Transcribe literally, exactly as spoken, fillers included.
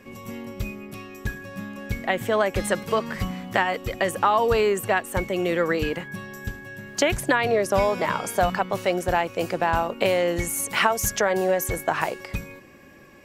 I feel like it's a book that has always got something new to read. Jake's nine years old now, so a couple things that I think about is how strenuous is the hike?